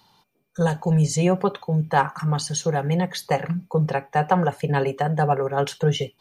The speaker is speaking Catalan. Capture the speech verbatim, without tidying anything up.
La Comissió pot comptar amb assessorament extern contractat amb la finalitat de valorar els projectes.